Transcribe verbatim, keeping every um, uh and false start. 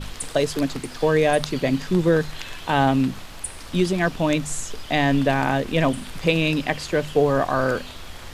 place. We went to Victoria, to Vancouver, um, using our points and, uh, you know, paying extra for our